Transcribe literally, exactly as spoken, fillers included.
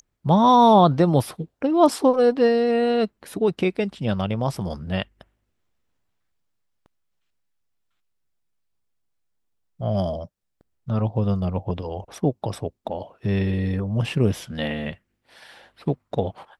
まあ、でもそれはそれで、すごい経験値にはなりますもんね。ああ、なるほど、なるほど。そっか、そっか。ええ、面白いですね。そっか。